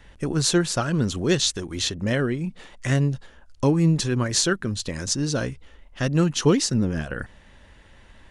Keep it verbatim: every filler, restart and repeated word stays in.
It was Sir Simon's wish that we should marry, and, owing to my circumstances, I had no choice in the matter.